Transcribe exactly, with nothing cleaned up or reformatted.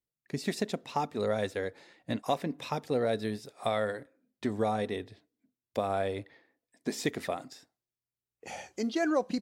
Because you're such a popularizer, and often popularizers are derided by the sycophants. In general, pe-